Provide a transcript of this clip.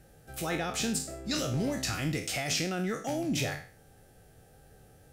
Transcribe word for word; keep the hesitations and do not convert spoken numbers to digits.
flight options, you'll have more time to cash in on your own jackpot.